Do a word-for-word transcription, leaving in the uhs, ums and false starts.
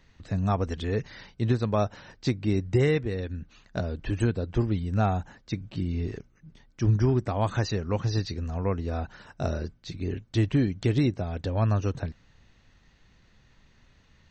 생각하듯이 이제서 봐 저기 대배 두주다 두비나 저기 중주 다와카시 로카시 지금 나로리아 어 저기 제주 게리다 대와나조 탈